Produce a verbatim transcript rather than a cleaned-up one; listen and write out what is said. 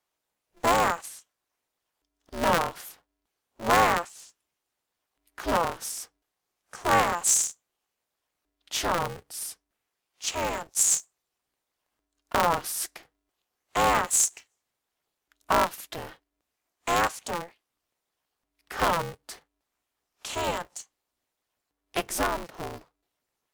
bath, laugh, wrath, cloth, class, chance, chance, ask, ask, after, after, can't, can't, example,